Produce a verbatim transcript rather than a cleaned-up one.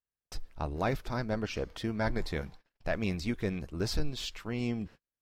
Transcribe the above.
a lifetime membership to Magnatune. That means you can listen, stream,